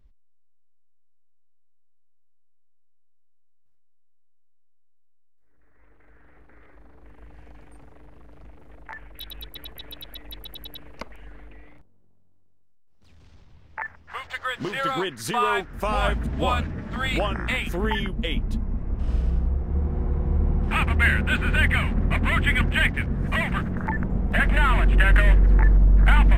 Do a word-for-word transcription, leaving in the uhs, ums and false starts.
Move to grid zero, five, one, three, one, three, eight. Papa Bear, this is Echo. Approaching objective. Over. Acknowledged, Echo. Alpha